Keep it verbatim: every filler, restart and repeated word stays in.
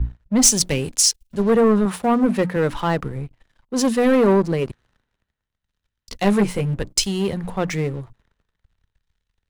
Missus Bates, the widow of a former vicar of Highbury, was a very old lady, everything but tea and quadrille.